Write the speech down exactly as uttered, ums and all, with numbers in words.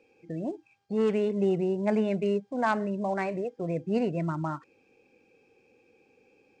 ဆိုရင်ရေဘေးလေဘေးငလျင်ဘေးဆူနာမီမုန်တိုင်းဘေးဆိုတဲ့ဘေးတွေထဲမှာမှ